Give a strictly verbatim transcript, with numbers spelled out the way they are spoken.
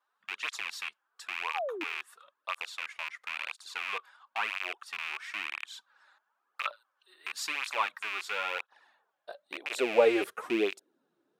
legitimacy to work with other social entrepreneurs to say, look, I walked in your shoes. But it seems like there was a, it was a way of creating